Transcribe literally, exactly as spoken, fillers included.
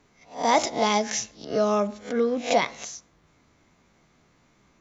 That likes your blue dress.